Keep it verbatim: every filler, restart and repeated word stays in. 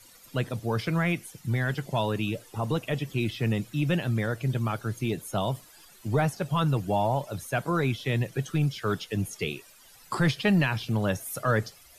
like abortion rights, marriage equality, public education, and even American democracy itself rest upon the wall of separation between church and state. Christian nationalists are